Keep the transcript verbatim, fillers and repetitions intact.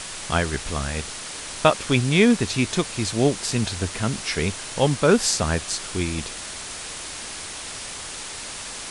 I replied. But we knew that he took his walks into the country on both sides Tweed.